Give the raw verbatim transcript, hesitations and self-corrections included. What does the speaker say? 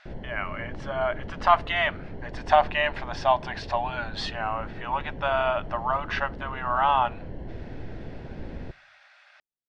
You know, it's a, it's a tough game. It's a tough game for the Celtics to lose. You know, if you look at the, the road trip that we were on,